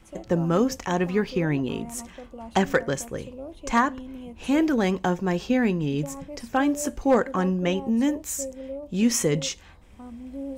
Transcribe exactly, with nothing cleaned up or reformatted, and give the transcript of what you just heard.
Get the most out of your hearing aids effortlessly. Tap Handling of my hearing aids to find support on maintenance, usage,